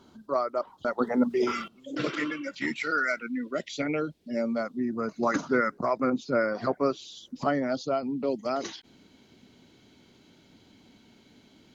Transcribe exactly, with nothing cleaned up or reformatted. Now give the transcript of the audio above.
brought up that we're going to be looking in the future at a new rec center and that we would like the province to help us finance that and build that.